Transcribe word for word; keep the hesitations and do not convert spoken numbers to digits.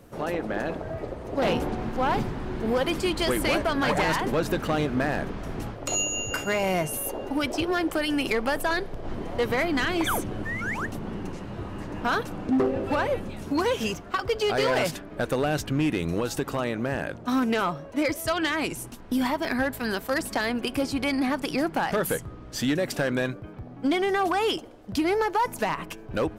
Client mad? Wait, what? What did you just Wait, say what? about my I dad? Asked, was the client mad? Chris, would you mind putting the earbuds on? They're very nice. Huh? What? Wait, how could you do I asked, it? At the last meeting, was the client mad? Oh no, they're so nice. You haven't heard from the first time because you didn't have the earbuds. Perfect. See you next time then. No, no, no, wait. Give me my buds back. Nope.